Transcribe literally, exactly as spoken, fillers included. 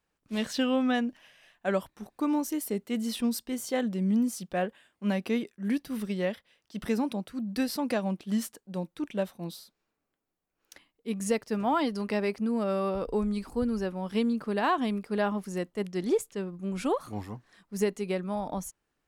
Merci Romane. Alors pour commencer cette édition spéciale des municipales, on accueille Lutte ouvrière qui présente en tout deux cent quarante listes dans toute la France. Exactement, et donc avec nous euh, au micro, nous avons Rémi Collard. Rémi Collard, vous êtes tête de liste, bonjour. Bonjour. Vous êtes également ancien